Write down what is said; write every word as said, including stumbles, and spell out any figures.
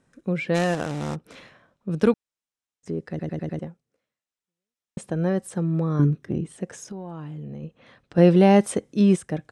уже а, в другом становится манкой, сексуальной, появляется искорка.